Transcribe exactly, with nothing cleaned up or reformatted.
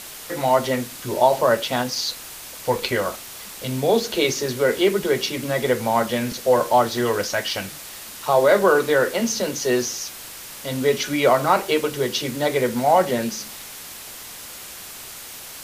margin to offer a chance for cure. In most cases, we are able to achieve negative margins or R zero resection. However, there are instances in which we are not able to achieve negative margins